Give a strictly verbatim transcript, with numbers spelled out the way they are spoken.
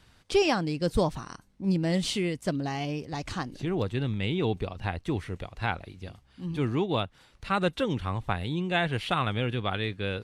这样的一个做法，你们是怎么来来看的？其实我觉得没有表态就是表态了，已经。嗯、就如果他的正常反应应该是上来没准就把这个